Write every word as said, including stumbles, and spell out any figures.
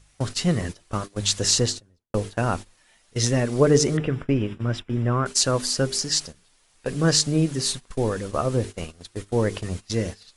or tenet upon which the system is built up is that what is incomplete must be not self-subsistent, but must need the support of other things before it can exist.